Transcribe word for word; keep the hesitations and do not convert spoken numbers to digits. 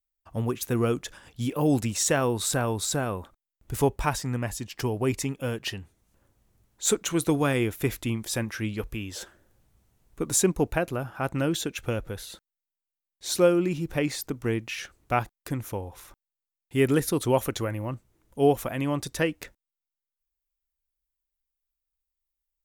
on which they wrote "Ye olde sell, sell, sell," before passing the message to a waiting urchin. Such was the way of fifteenth century yuppies. But the simple peddler had no such purpose. Slowly he paced the bridge, back and forth. He had little to offer to anyone, or for anyone to take.